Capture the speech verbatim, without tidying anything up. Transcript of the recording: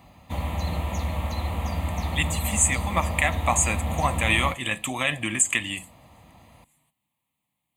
L'édifice est remarquable par sa cour intérieure et la tourelle de l'escalier.